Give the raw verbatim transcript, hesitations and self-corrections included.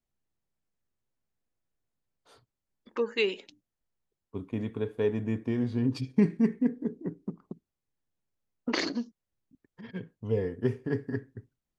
Por quê? Porque ele prefere detergente. Velho.